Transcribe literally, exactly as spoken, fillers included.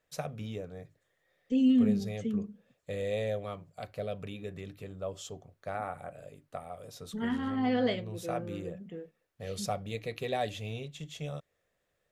sabia, né? Por Sim, exemplo, sim. é uma, aquela briga dele que ele dá o soco no cara e tal, essas coisas eu Ah, eu não, não lembro, eu sabia, lembro. né? Eu sabia que aquele agente tinha